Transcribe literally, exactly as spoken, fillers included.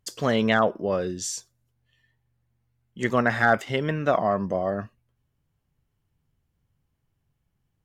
playing out was you're going to have him in the armbar.